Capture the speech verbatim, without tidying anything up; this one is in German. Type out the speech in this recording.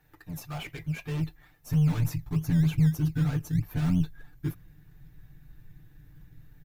ins Waschbecken stellt, sind neunzig Prozent des Schmutzes bereits entfernt,